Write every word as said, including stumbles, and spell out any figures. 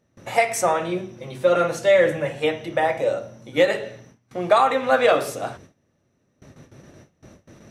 hex on you and you fell down the stairs and they hipped you back up. You get it? Wingardium Leviosa.